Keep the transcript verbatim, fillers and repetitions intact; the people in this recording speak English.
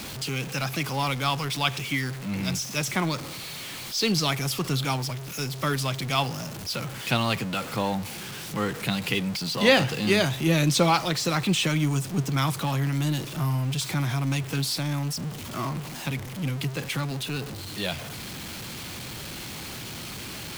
to it that I think a lot of gobblers like to hear. Mm-hmm. And that's that's kind of what seems like that's what those gobbles like those birds like to gobble at. So kind of like a duck call, where it kind of cadences off yeah, at the end. Yeah, yeah, and so I, like I said, I can show you with, with the mouth call here in a minute, um, just kind of how to make those sounds, and, um, how to you know get that treble to it. Yeah.